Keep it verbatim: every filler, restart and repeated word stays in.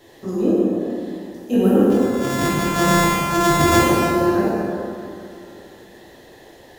Muy bien. Y bueno.